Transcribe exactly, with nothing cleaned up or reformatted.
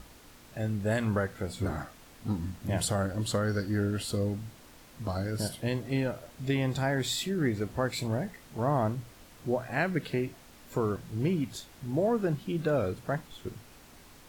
and then breakfast food. Nah. Yeah. I'm sorry. I'm sorry that you're so biased. Yeah. And you know, the entire series of Parks and Rec, Ron will advocate for meat more than he does breakfast food.